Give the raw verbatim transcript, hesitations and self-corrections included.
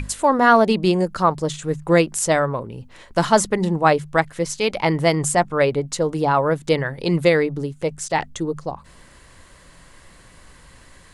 Its formality being accomplished with great ceremony, the husband and wife breakfasted and then separated till the hour of dinner, invariably fixed at two o'clock.